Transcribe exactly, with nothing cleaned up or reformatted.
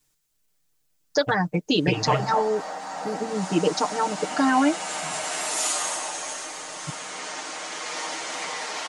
Tức là cái tỷ lệ chọn nhau tỷ lệ chọn nhau nó cũng cao ấy.